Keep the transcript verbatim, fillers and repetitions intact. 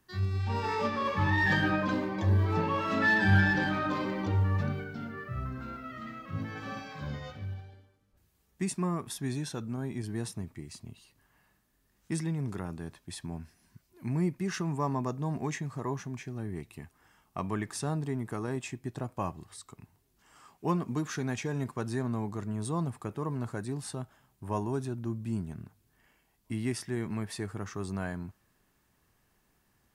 Письма в связи с одной известной песней. Из Ленинграда это письмо. «Мы пишем вам об одном очень хорошем человеке, об Александре Николаевиче Петропавловском. Он бывший начальник подземного гарнизона, в котором находился Володя Дубинин. И если мы все хорошо знаем